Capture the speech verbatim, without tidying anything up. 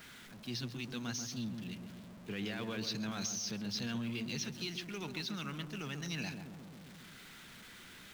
Aquí es un poquito más simple, pero allá igual suena más, suena, suena muy bien. Eso aquí, el choclo con queso normalmente lo venden en la